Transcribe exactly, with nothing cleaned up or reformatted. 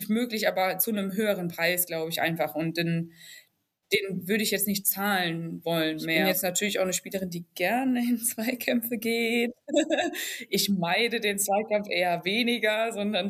möglich, aber zu einem höheren Preis, glaube ich, einfach. Und den, den würde ich jetzt nicht zahlen wollen mehr. Ich bin jetzt natürlich auch eine Spielerin, die gerne in Zweikämpfe geht. Ich meide den Zweikampf eher weniger, sondern